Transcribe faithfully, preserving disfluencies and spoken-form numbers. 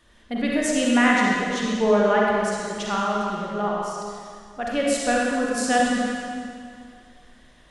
and because he imagined that she bore a likeness to the child he had lost, but he had spoken with a certain